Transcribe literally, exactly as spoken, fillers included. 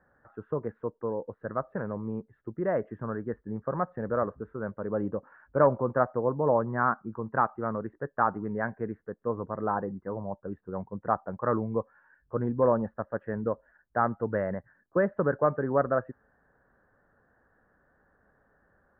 so che è sotto osservazione, non mi stupirei, ci sono richieste di informazioni, però allo stesso tempo ha ribadito, però un contratto col Bologna, i contratti vanno rispettati, quindi è anche rispettoso parlare di Thiago Motta, visto che è un contratto ancora lungo, con il Bologna sta facendo tanto bene. Questo per quanto riguarda la situazione